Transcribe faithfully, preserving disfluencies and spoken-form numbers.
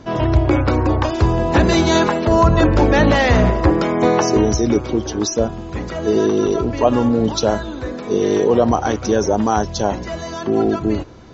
Senze le producer eh umfana omutsha eh olama ideas amatsha